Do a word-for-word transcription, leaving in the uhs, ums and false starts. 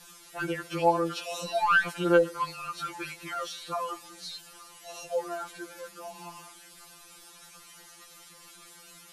And their daughters follow after their gods and make their sons follow after their gods.